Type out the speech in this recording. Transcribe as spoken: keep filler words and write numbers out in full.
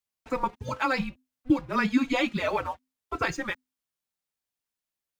จะมาพูดอะไรพูดอะไรเยอะแยะอีกแล้วอ่ะเนาะเข้าใจใช่ไหม